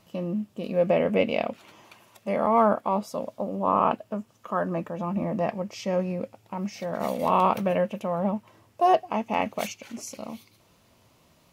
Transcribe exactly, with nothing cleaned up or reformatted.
can get you a better video. There are also a lot of card makers on here that would show you, I'm sure, a lot better tutorial. But I've had questions, so...